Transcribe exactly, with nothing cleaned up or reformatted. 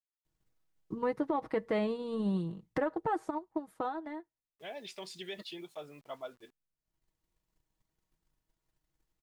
Muito bom, porque tem preocupação com o fã, né? É, eles estão se divertindo fazendo o trabalho deles.